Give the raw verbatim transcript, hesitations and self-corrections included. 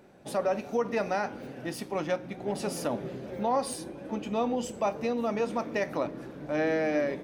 responsabilidade de coordenar esse projeto de concessão. Nós continuamos batendo na mesma tecla. É,